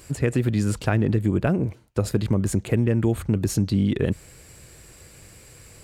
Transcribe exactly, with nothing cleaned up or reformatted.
ganz herzlich für dieses kleine Interview bedanken, dass wir dich mal ein bisschen kennenlernen durften, ein bisschen die